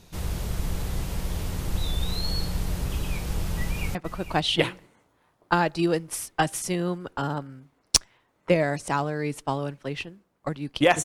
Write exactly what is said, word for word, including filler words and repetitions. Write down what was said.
I have a quick question. Yeah. Uh, do you ins- assume um, their salaries follow inflation, or do you keep yes. the